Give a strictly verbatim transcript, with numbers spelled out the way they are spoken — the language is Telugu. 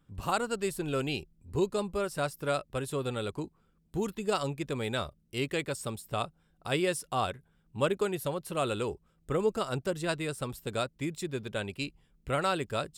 భారతదేశంలోని భూకంప శాస్త్ర పరిశోధనలకు పూర్తిగా అంకితమైన ఏకైక సంస్థ ఐఎస్ఆర్, మరికొన్ని సంవత్సరాలలో ప్రముఖ అంతర్జాతీయ సంస్థగా తీర్చిదిద్దడానికి ప్రణాళిక